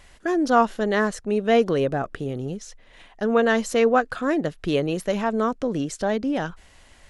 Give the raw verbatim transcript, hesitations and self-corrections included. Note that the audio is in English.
Friends often ask me vaguely about peonies, and when I say what kind of peonies, they have not the least idea.